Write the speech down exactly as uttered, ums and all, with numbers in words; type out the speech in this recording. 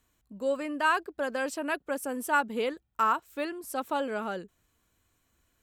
गोविन्दाक प्रदर्शनक प्रशंसा भेल आ फिल्म सफल रहल।